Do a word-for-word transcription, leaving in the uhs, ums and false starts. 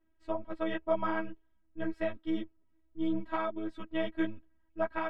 สองพันยี่สิบเอ็ดประมาณหนึ่งแสนกีบยิ่งถ้าเบอร์สุดใหญ่ขึ้นราคา